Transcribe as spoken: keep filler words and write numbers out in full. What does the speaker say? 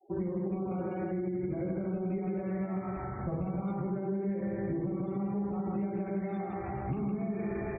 नरेंद्र मोदी आ जाएगा, सबका साथ हो जाएंगे, मुसलमानों को साथ दिया जाएगा। हमने